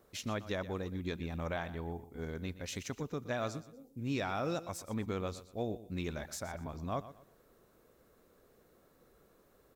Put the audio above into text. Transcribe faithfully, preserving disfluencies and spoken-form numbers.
és nagyjából egy ugyanilyen arányú népességcsoportot, de az Niál, az, amiből az O'Neillek származnak,